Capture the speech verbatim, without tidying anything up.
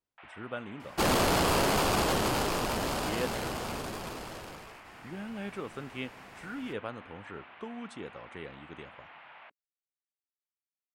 值班领导也知，原来这三天值夜班的同事都接到这样一个电话。